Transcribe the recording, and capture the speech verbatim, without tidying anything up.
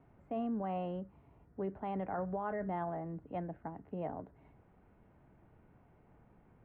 same way we planted our watermelons in the front field.